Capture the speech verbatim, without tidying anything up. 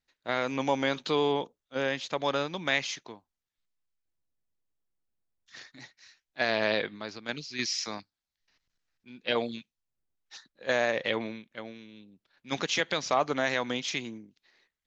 Ah, no momento, eh, a gente tá morando no México. É mais ou menos isso. É um, é, é um, é um. Nunca tinha pensado, né, realmente em